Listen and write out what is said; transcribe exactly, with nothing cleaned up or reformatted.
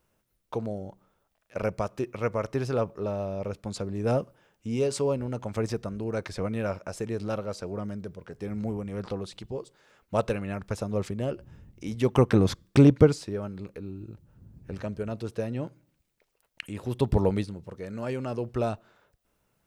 como repartir, repartirse la, la responsabilidad. Y eso en una conferencia tan dura que se van a ir a, a series largas seguramente porque tienen muy buen nivel todos los equipos, va a terminar pesando al final. Y yo creo que los Clippers se llevan el, el, el campeonato este año. Y justo por lo mismo, porque no hay una dupla